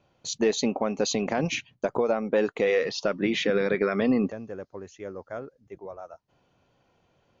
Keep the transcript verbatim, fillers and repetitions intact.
de cinquanta-cinc anys, d'acord amb el que estableix el Reglament intern de la policia local d'Igualada.